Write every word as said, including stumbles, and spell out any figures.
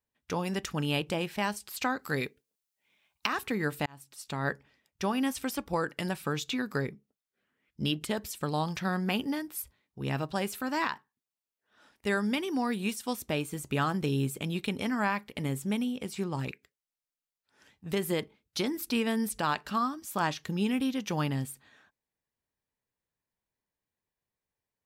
Join the twenty-eight day Fast Start group. After your Fast Start, join us for support in the First Year group. Need tips for long-term maintenance? We have a place for that. There are many more useful spaces beyond these, and you can interact in as many as you like. Visit jenstevens.com slash community to join us.